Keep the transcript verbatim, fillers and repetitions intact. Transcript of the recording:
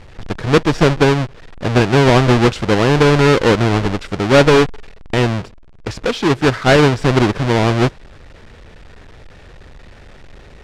to commit to something, and then it no longer works for the landowner, or it no longer works for the weather, and especially if you're hiring somebody to come along with